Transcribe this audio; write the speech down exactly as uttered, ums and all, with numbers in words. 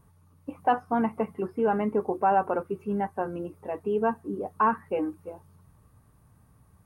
Esta zona está exclusivamente ocupada por oficinas administrativas y agencias.